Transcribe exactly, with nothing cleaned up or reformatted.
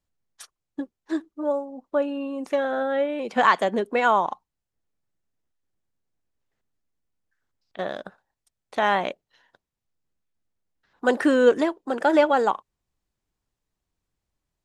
วงควีนใช่เธออาจจะนึกไม่ออกเออใช่มันคือเรียกมันก็เรียกว่าล็อก